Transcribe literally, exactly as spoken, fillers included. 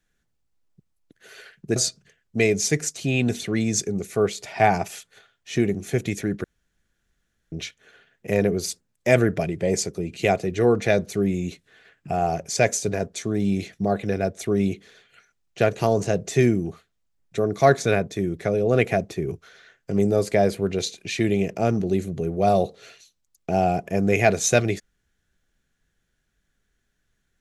This made sixteen threes in the first half, shooting fifty-three percent. And it was everybody, basically. Keontae George had three. Uh, Sexton had three. Markkanen had three. John Collins had two. Jordan Clarkson had two. Kelly Olynyk had two. I mean, those guys were just shooting it unbelievably well. Uh, and they had a seventy